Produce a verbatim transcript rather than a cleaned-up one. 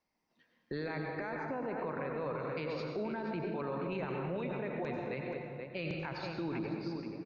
La casa de corredor es una tipología muy frecuente en Asturias.